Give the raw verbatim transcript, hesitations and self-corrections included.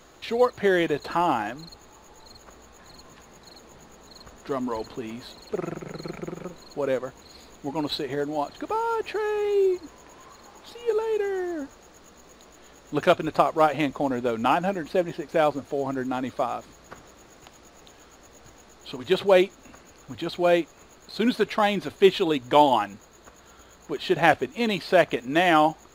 short period of time, drum roll please, whatever, we're going to sit here and watch. Goodbye, train. See you later. Look up in the top right hand corner though, nine hundred seventy-six thousand four hundred ninety-five. So we just wait. We just wait. As soon as the train's officially gone, which should happen any second now,